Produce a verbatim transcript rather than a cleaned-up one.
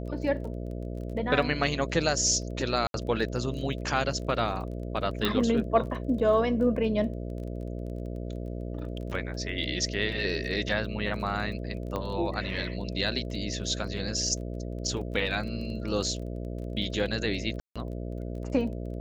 concierto. De nada. Pero me imagino que las que las boletas son muy caras para, para Taylor Ay, Swift. No importa, yo vendo un riñón. Bueno, sí, es que ella es muy amada en, en todo a nivel mundial y, y sus canciones superan los billones de visitas, ¿no? Sí,